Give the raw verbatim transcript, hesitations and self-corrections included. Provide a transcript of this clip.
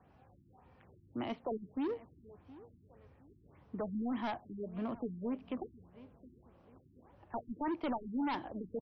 مقاس ثلاثين دهنوها بنقطة زيت كده. قسمت العجينة